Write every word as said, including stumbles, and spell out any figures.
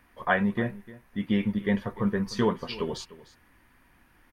einige, die gegen die Genfer Konvention verstoßen.